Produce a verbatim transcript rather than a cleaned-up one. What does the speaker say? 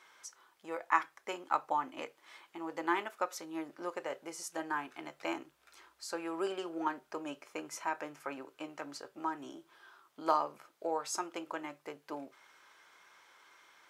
You're acting upon it. And with the Nine of Cups in here, look at that. This is the nine and a ten. So you really want to make things happen for you in terms of money, love, or something connected to